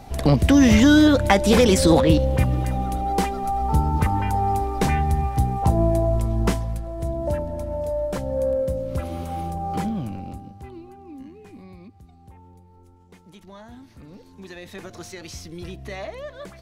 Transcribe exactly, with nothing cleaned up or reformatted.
ont toujours attiré les souris. Dites-moi, vous avez fait votre service militaire ?